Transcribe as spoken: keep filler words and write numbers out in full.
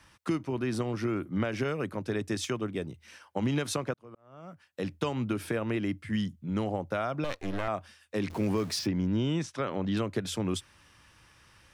que pour des enjeux majeurs et quand elle était sûre de le gagner. En dix-neuf cent quatre-vingt-un, elle tente de fermer les puits non rentables et là, elle convoque ses ministres en disant quelles sont nos